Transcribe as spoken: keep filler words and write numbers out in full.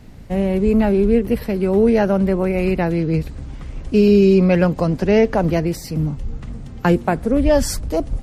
Eh, vine a vivir, dije yo, uy, ¿a dónde voy a ir a vivir? Y me lo encontré cambiadísimo. Hay patrullas que